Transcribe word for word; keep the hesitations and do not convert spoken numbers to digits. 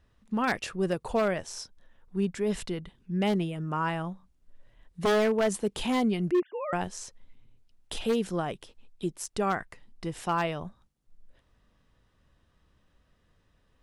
March with a chorus, we drifted many a mile. There was the canyon before us, cave-like its dark defile.